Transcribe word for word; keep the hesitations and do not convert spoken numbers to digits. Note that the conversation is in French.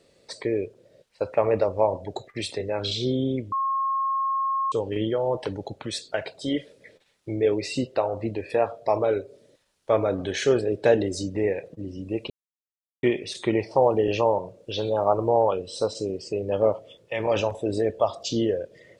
parce que ça te permet d'avoir beaucoup plus d'énergie, souriant, t'es beaucoup plus actif, mais aussi t'as envie de faire pas mal, pas mal de choses et t'as les idées, euh, les idées que ce que les font les gens généralement, et ça c'est c'est une erreur, et moi j'en faisais partie, euh,